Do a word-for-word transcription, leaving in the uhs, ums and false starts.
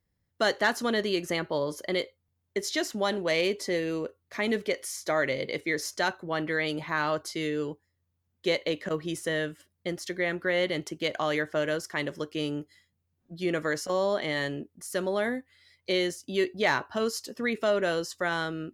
But that's one of the examples. And it it's just one way to kind of get started if you're stuck wondering how to get a cohesive Instagram grid and to get all your photos kind of looking universal and similar. Is you yeah post three photos from